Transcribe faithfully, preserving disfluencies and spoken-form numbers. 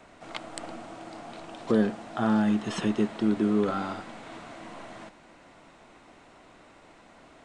Well, I decided to do a